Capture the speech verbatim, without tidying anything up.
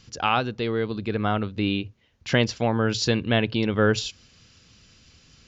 It's odd that they were able to get him out of the Transformers Cinematic Universe.